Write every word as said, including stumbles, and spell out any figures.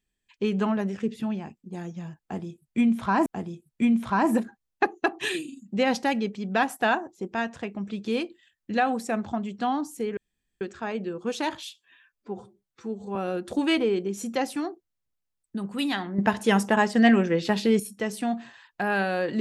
Et dans la description, il y a, il y a, il y a allez, une phrase, allez, une phrase, des hashtags et puis basta, c'est pas très compliqué. Là où ça me prend du temps, c'est le, le travail de recherche pour, pour euh, trouver les, les citations. Donc oui, il y a une partie inspirationnelle où je vais chercher les citations, euh,